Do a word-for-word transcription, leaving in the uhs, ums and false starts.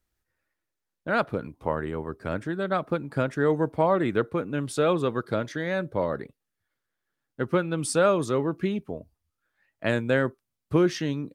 They're not putting party over country. They're not putting country over party. They're putting themselves over country and party. They're putting themselves over people. And they're pushing